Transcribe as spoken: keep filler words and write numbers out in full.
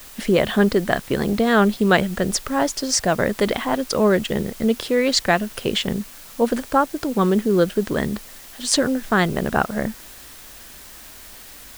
If he had hunted that feeling down, he might have been surprised to discover that it had its origin in a curious gratification over the thought that the woman who lived with Lind had a certain refinement about her.